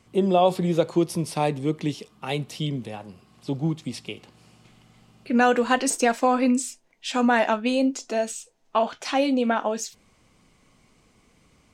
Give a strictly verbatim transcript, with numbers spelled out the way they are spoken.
im Laufe dieser kurzen Zeit wirklich ein Team werden, so gut wie es geht. Genau, du hattest ja vorhin schon mal erwähnt, dass auch Teilnehmer aus